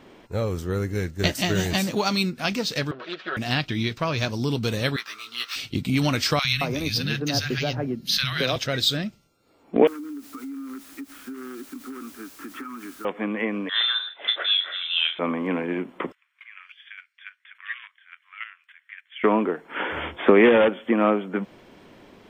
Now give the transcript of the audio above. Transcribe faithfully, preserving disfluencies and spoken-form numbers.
No, it was really good. Good experience. And, and, and well, I mean, I guess every, if you're an actor, you probably have a little bit of everything, and you you, you want to try anything, anything. Isn't, isn't, it, that, is, that, is that how you, you say, all right, I'll try to sing? Well, I mean, you know, it's it's, uh, it's important to, to challenge yourself in, in I mean, you know, to, you know, to, to, to grow, to learn, to get stronger. So yeah, that's, you know, the